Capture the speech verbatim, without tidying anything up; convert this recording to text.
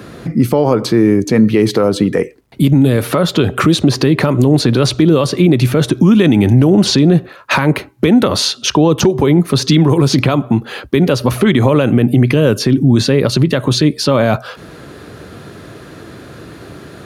i forhold til, til N B A-størrelse i dag. I den øh, første Christmas Day-kamp nogensinde, der spillede også en af de første udlændinge nogensinde. Hank Benders scorede to point for Steamrollers i kampen. Benders var født i Holland, men emigrerede til U S A, og så vidt jeg kunne se, så er